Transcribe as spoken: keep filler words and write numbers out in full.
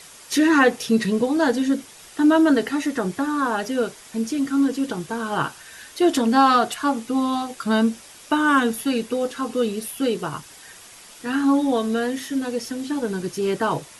其实还挺成功的，就是他慢慢的开始长大，就很健康的就长大了，就长到差不多可能半岁多，差不多一岁吧。然后我们是那个乡下的那个街道。